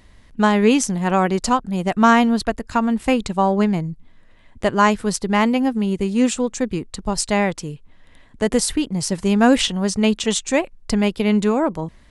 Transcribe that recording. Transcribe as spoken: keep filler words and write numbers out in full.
My reason had already taught me that mine was but the common fate of all women, that life was demanding of me the usual tribute to posterity, that the sweetness of the emotion was nature's trick to make it endurable,